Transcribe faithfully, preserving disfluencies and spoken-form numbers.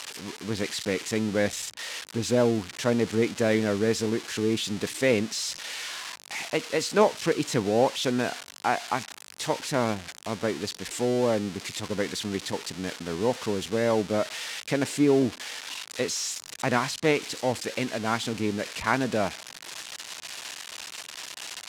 was expecting, with Brazil trying to break down a resolute Croatian defence. It, it's not pretty to watch, and I, I talked uh, about this before, and we could talk about this when we talked about Morocco as well, but kind of feel it's an aspect of the international game that Canada